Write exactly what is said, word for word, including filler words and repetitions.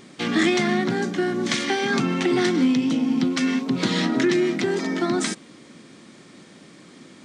Rien ne peut me faire planer plus que de penser.